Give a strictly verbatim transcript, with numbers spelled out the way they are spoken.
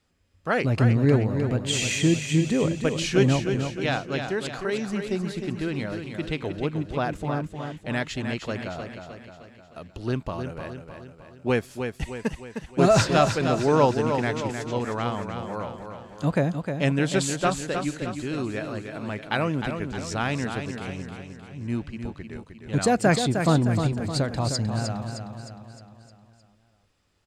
Right, like right, in the real right, world. Real but world. Should you do it? But should you? Know, should, you know, yeah, like there's yeah, crazy there's things you can do in here. Like you could take a wooden platform and actually make like a, a blimp out of it with with with with stuff in the world, and you can actually float around the world. Okay, okay. And there's just stuff that you can do that, like I'm like I don't even think the designers of the game knew people could do. Which that's actually fun when people start tossing that off.